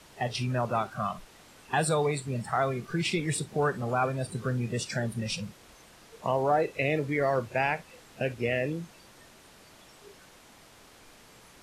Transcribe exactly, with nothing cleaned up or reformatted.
at gmail dot com. As always, we entirely appreciate your support in allowing us to bring you this transmission. All right, and we are back again.